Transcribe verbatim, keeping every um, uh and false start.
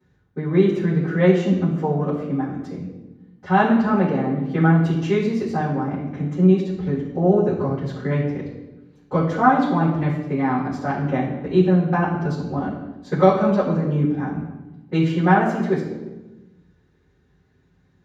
We read through the creation and fall of humanity. Time and time again, humanity chooses its own way and continues to pollute all that God has created. God tries wiping everything out and starting again, but even that doesn't work. So God comes up with a new plan. Leaves humanity to its